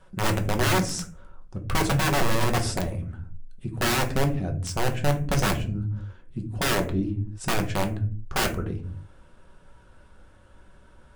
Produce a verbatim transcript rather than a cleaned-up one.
Nevertheless, the prisoner lay the same. Equality had sanctioned possession. Equality sanctioned property.